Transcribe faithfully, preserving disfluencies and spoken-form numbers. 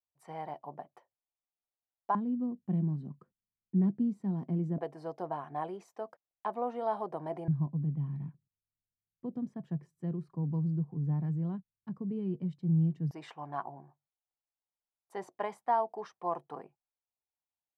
dcére obed. Palivo pre mozog. Napísala Elizabeth Zotová na lístok a vložila ho do Medinho obedára. Potom sa však s ceruskou vo vzduchu zarazila, ako by jej ešte niečo zišlo na um. Cez prestávku športuj.